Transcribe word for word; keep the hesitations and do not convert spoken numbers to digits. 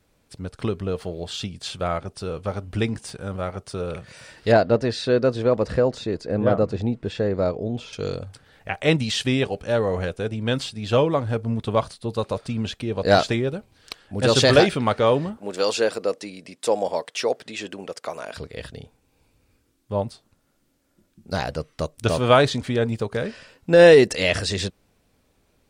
met club level seats waar het, uh, waar het blinkt en waar het... Uh... Ja, dat is, uh, dat is wel wat geld zit. En, ja. Maar dat is niet per se waar ons... Uh... Ja, en die sfeer op Arrowhead. Hè? Die mensen die zo lang hebben moeten wachten totdat dat team eens een keer wat ja. presteerde. Moet en wel ze zeggen, bleven maar komen. Ik moet wel zeggen dat die, die Tomahawk Chop die ze doen, dat kan eigenlijk echt niet. Want? Nou ja, dat, dat, de dat... verwijzing vind jij niet oké? Okay? Nee, het, ergens is het